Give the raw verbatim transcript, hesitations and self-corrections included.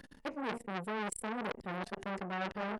It makes me very sad at times to think about her.